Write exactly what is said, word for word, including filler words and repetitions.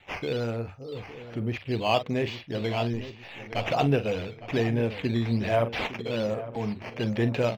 äh, für mich privat nicht. Ja, wir haben gab es andere Pläne für diesen Herbst äh, und den Winter.